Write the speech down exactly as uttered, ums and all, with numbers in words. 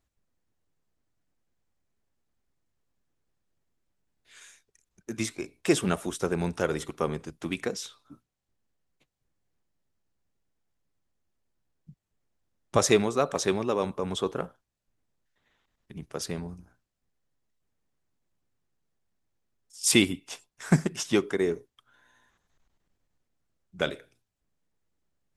Dis- ¿Qué es una fusta de montar? Discúlpame, ¿te te ubicas? Pasémosla, pasémosla, vam- vamos otra. Vení, pasémosla. Sí, yo creo. Dale.